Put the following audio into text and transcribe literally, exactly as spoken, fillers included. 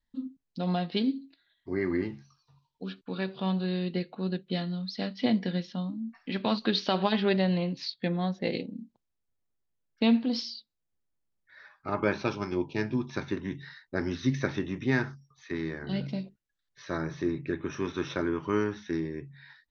dans ma ville Oui, oui. où je pourrais prendre euh, des cours de piano. C'est assez intéressant. Je pense que savoir jouer d'un instrument, c'est c'est un plus. Ah ben ça, j'en ai aucun doute. Ça fait du, la musique, ça fait du bien. C'est euh, Ouais, exact. ça, c'est quelque chose de chaleureux. C'est